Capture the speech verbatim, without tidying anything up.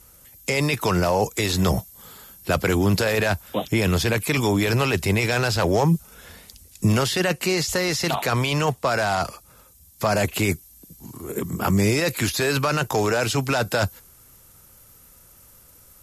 N con la O es no. La pregunta era, oiga, ¿no será que el gobierno le tiene ganas a W O M? ¿No será que este es el no. camino para, para que a medida que ustedes van a cobrar su plata,